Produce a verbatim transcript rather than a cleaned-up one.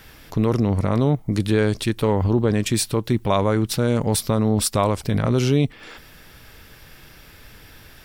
knornú hranu, kde tieto hrubé nečistoty plávajúce ostanú stále v tej nádrži.